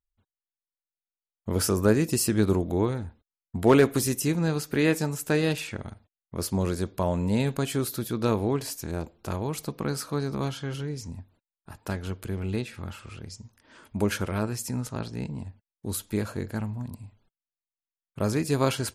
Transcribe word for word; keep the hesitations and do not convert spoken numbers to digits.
Вы создадите себе другое, более позитивное восприятие настоящего. Вы сможете полнее почувствовать удовольствие от того, что происходит в вашей жизни, а также привлечь в вашу жизнь больше радости и наслаждения, успеха и гармонии. Развитие вашей